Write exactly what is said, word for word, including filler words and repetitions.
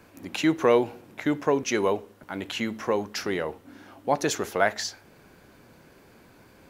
the Q Pro, Q Pro Duo and the Q Pro Trio. What this reflects